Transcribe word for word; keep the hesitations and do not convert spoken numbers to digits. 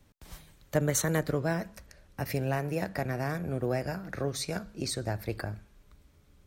També se n'ha trobat a Finlàndia, Canadà, Noruega, Rússia i Sud-àfrica.